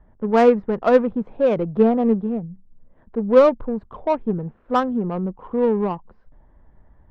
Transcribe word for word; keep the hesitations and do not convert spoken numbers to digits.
The waves went over his head again and again. The whirlpools caught him and flung him on the cruel rocks.